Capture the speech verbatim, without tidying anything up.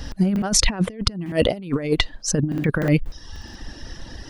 "They must have their dinner at any rate," said Mister Grey.